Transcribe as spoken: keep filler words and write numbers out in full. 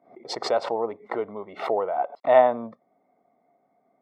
successful, really good movie for that. And